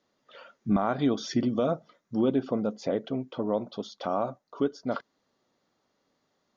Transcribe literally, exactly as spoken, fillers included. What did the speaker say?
Mario Silva wurde von der Zeitung Toronto Star kurz nach